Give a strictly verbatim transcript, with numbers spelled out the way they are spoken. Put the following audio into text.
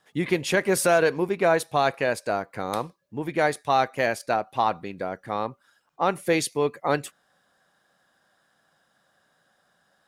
You can check us out at movie guys podcast dot com, movie guys podcast dot podbean dot com, on Facebook, on Twitter.